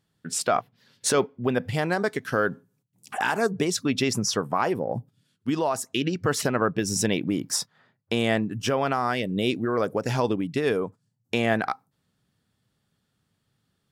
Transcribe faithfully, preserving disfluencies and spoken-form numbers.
stuff. So when the pandemic occurred, out of basically Jason's survival, we lost eighty percent of our business in eight weeks. And Joe and I and Nate, we were like, what the hell do we do? And